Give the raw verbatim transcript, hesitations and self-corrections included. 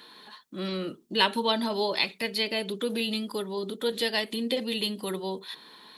উম, লাভবান হব, একটার জায়গায় দুটো বিল্ডিং করব, দুটোর জায়গায় তিনটে বিল্ডিং করব।